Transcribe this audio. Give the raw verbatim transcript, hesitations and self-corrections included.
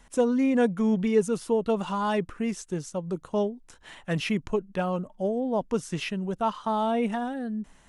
Selena Gooby is a sort of high priestess of the cult, and she put down all opposition with a high hand.